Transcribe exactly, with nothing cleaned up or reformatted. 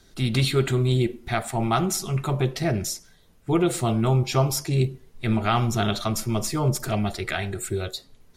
Die Dichotomie Performanz und Kompetenz wurde von Noam Chomsky im Rahmen seiner Transformationsgrammatik eingeführt.